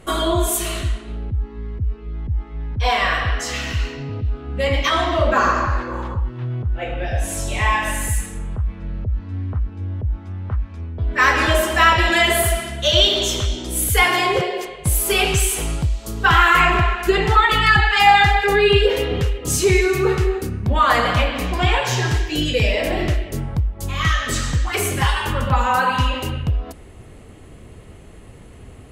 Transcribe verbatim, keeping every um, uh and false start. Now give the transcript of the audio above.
And then elbow back, like this, yes. Fabulous, fabulous. Eight, seven, six, five. Good morning out there. Three, two, one. And plant your feet in and twist that upper body.